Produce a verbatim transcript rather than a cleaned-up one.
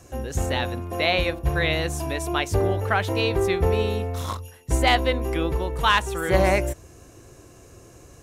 The seventh day of Christmas, my school crush gave to me seven Google Classrooms. Six.